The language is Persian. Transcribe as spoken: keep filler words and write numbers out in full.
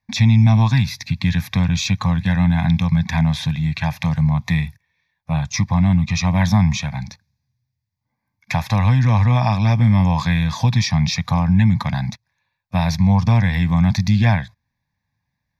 چنین مواقعی است که گرفتار شکارگران اندام تناسلی کفتار ماده و چوپانان و کشاورزان می شوند. کفتارهای راهرو اغلب مواقع خودشان شکار نمی کنند و از مردار حیوانات دیگر